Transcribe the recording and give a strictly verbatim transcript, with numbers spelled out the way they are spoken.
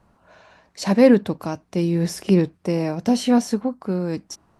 喋るとかっていうスキルって私はすごく